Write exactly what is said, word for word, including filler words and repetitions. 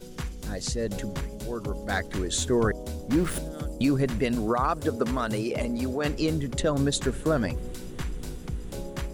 I said to the reporter, back to his story, you found you had been robbed of the money and you went in to tell Mister Fleming.